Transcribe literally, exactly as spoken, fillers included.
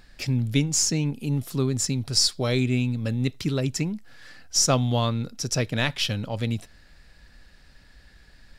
convincing, influencing, persuading, manipulating someone to take an action of anything.